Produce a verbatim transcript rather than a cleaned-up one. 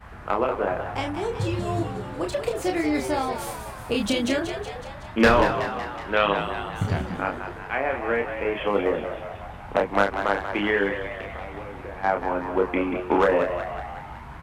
I love that. And would you, would you consider yourself a ginger? No, no, no. no. I, I have red facial hair. Like my, my beard, if I wanted to have one, would be red.